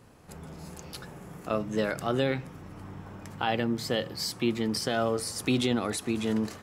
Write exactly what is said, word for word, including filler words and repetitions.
of their other items that Spigen sells, Spigen or Spigen